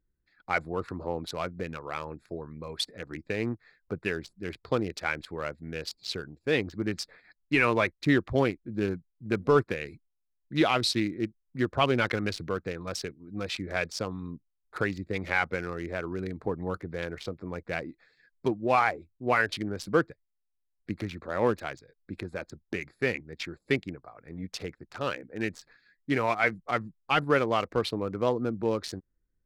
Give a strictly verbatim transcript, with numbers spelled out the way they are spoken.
I've worked from home, so I've been around for most everything, but there's there's plenty of times where I've missed certain things. But it's, you know, like to your point, the the birthday, you obviously it, you're probably not going to miss a birthday unless it unless you had some crazy thing happen or you had a really important work event or something like that. But why? Why aren't you going to miss the birthday? Because you prioritize it, because that's a big thing that you're thinking about and you take the time. And it's, you know, I've I've I've read a lot of personal development books and